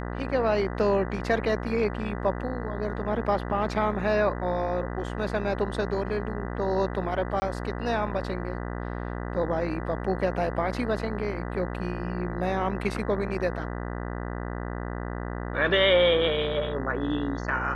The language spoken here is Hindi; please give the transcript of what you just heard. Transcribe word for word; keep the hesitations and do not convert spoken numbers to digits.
ठीक है भाई, तो टीचर कहती है कि पप्पू, अगर तुम्हारे पास पांच आम है और उसमें से मैं तुमसे दो ले लूं तो तुम्हारे पास कितने आम बचेंगे? तो भाई पप्पू कहता है पांच ही बचेंगे, क्योंकि मैं आम किसी को भी नहीं देता। अरे भाई साहब,